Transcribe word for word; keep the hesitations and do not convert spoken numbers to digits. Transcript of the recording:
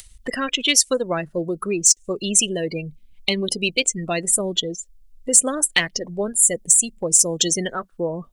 The cartridges for the rifle were greased for easy loading and were to be bitten by the soldiers. This last act at once set the sepoy soldiers in an uproar.